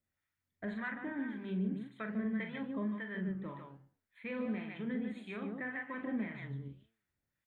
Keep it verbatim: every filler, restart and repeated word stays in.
Es marquen uns mínims per mantenir el compte d'editor, fer almenys una edició cada quatre mesos.